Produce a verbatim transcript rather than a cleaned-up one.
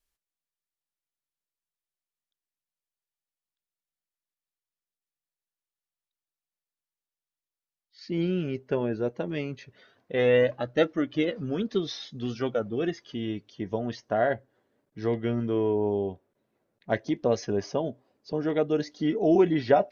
Sim, então, exatamente. É, até porque muitos dos jogadores que, que vão estar jogando aqui pela seleção são jogadores que ou eles já